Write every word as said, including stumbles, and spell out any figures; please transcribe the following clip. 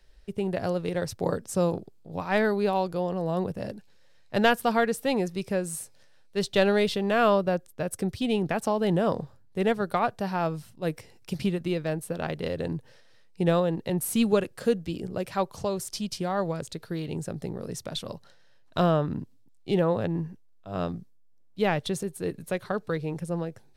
thing to elevate our sport. So why are we all going along with it? And that's the hardest thing, is because this generation now that's that's competing, that's all they know. They never got to have like compete at the events that I did, and you know, and and see what it could be, like how close T T R was to creating something really special. Um, you know, and um, yeah, it just it's it's like heartbreaking, because I'm like,